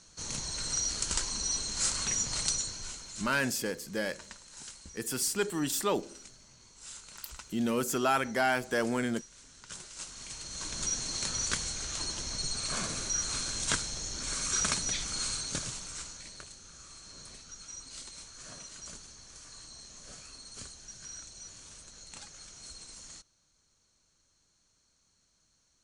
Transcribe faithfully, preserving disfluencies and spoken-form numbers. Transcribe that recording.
mindsets that it's a slippery slope. You know, it's a lot of guys that went in the